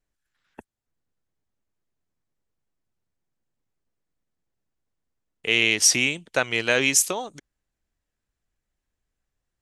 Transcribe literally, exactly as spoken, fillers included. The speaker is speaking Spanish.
Eh, sí, también la he visto.